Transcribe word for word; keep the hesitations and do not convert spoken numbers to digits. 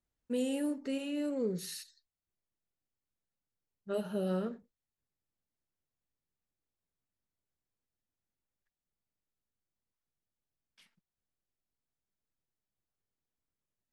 Meu Deus. Aham.